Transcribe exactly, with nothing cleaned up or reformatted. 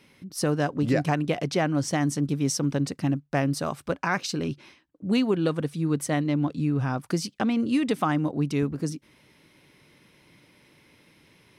so that we can yeah. kind of get a general sense and give you something to kind of bounce off. But actually, we would love it if you would send in what you have. Because, I mean, you define what we do because...